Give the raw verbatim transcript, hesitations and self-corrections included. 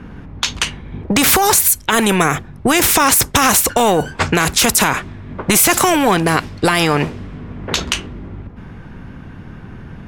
The first animal wey fast pass all na cheetah. The second one na lion.